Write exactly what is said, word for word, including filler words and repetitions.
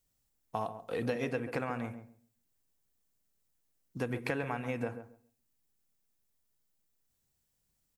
اه، ده ايه ده بيتكلم عن ايه؟ ده بيتكلم عن ايه ده؟